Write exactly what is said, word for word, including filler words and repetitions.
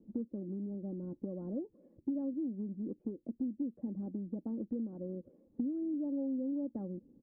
တွေ့ဆုံမေးမြန်းခန်းမှာပြောပါတယ်ပြည်ထောင်စုဝန်ကြီးအဖြစ်အတူတူခံထားပြီးရပိုင်းအတွင်းမှာပဲ ဗီအိုအေ ရန်ကုန်ရုံးခွဲတာဝန်